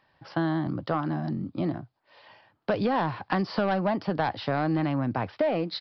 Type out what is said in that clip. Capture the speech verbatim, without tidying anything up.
and Madonna and, you know. But yeah, and so I went to that show, and then I went backstage,